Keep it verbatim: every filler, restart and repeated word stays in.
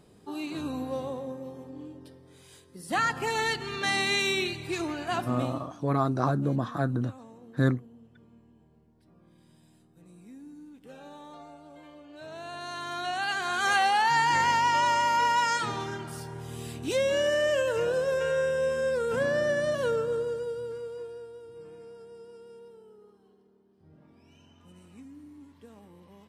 آه وانا عند حد ومع حد ده حلو.